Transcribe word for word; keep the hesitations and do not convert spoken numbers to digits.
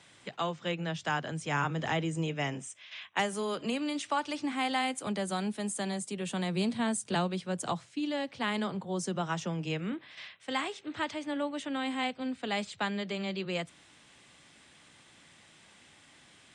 aufregender Start ins Jahr mit all diesen Events. Also neben den sportlichen Highlights und der Sonnenfinsternis, die du schon erwähnt hast, glaube ich, wird es auch viele kleine und große Überraschungen geben. Vielleicht ein paar technologische Neuheiten, vielleicht spannende Dinge, die wir jetzt